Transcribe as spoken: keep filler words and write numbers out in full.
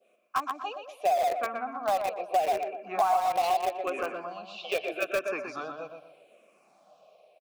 I think so. If I remember right, it was like, while magic was unleashed. Yeah, because that, that's exactly.